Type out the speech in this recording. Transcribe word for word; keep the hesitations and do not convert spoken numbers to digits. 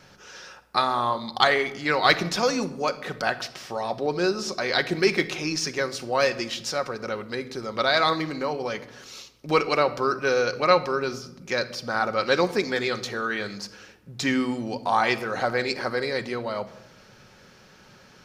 Um, I, you know, I can tell you what Quebec's problem is. I, I can make a case against why they should separate that I would make to them, but I don't even know, like, what what Alberta what Alberta's gets mad about. And I don't think many Ontarians do either. Have any have any idea why